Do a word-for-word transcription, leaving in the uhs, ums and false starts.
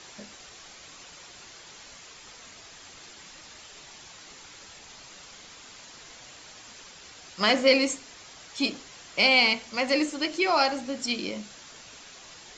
Mas eles que é, mas ele estuda que horas do dia?